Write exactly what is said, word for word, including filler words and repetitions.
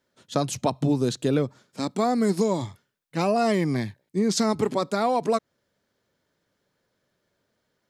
σαν τους παππούδες και λέω θα πάμε εδώ, καλά είναι, είναι σαν να περπατάω απλά